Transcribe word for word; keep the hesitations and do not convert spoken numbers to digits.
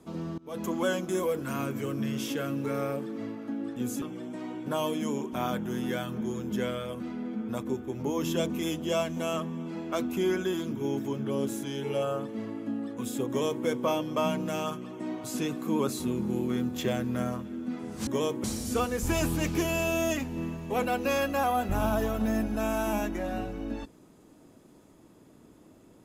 Watu wengi wanavyonishanga jinsi na uyu adui yangu njaa, na kukumbusha kijana, akili nguvu ndo sila. Usogope, pambana, usiku asubuhi mchana. Gope so nisisiki wananena wanayonenaga.